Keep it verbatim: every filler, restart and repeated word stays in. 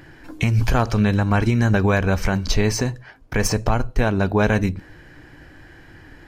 Entrato nella marina da guerra francese, prese parte alla guerra di